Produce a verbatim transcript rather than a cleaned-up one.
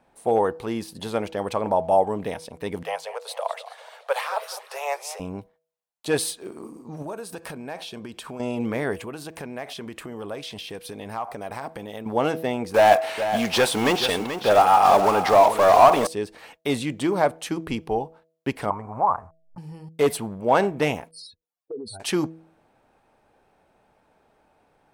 forward, please just understand we're talking about ballroom dancing. Think of Dancing with the Stars. But how does dancing just, what is the connection between marriage? What is the connection between relationships, and, and how can that happen? And one of the things that, that you just mentioned, just mentioned that I, I want to draw for our audiences is you do have two people becoming one. Mm-hmm. It's one dance. It's two